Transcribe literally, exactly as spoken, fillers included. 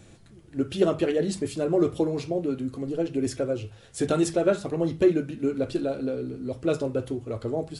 le pire impérialisme est finalement le prolongement de, de, comment dirais-je, de l'esclavage. C'est un esclavage, simplement ils payent le, le, la, la, la, leur place dans le bateau. Alors qu'avant, en plus,